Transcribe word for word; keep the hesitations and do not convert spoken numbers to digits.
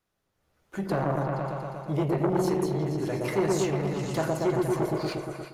Plus tard, il est à l'initiative de la création du quartier de Fourche.